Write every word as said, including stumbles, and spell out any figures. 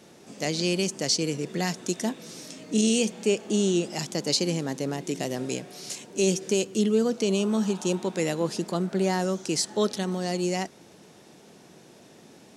talleres, talleres de plástica y, este, y hasta talleres de matemática también. Este, y luego tenemos el tiempo pedagógico ampliado, que es otra modalidad